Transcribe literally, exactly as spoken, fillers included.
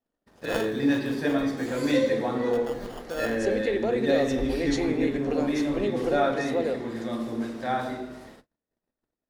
Eh, l'Energy Semani specialmente quando eh, le idee di dicevo che vengono meno, ricordate, che si sono addormentati